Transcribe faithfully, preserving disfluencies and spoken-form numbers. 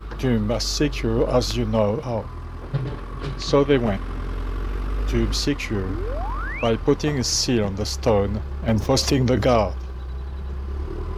You must secure as you know how. So they went to secure by putting a seal on the stone and posting the guard.